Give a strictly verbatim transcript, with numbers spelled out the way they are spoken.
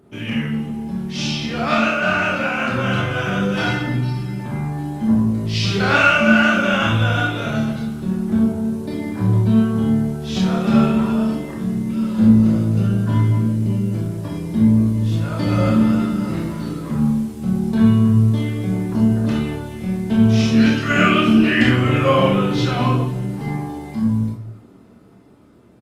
You sha-la-la-la-la-la, sha-la-la-la-la-la, sha-la-la-la-la-la, sha-la-la-la-la. She drills me with all the salt.